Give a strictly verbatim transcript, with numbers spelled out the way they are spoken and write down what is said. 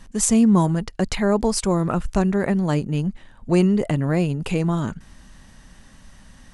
The same moment, a terrible storm of thunder and lightning, wind and rain came on.